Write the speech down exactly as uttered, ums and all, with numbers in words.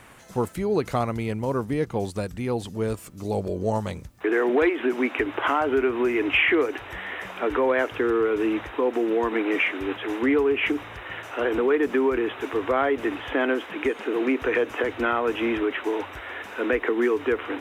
for fuel economy in motor vehicles that deals with global warming. There are ways that we can positively and should uh, go after uh, the global warming issue. It's a real issue. Uh, and the way to do it is to provide incentives to get to the leap-ahead technologies, which will uh, make a real difference.